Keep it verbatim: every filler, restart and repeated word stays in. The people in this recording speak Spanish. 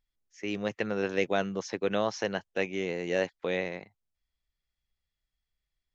Sí, muestran desde cuando se conocen hasta que ya después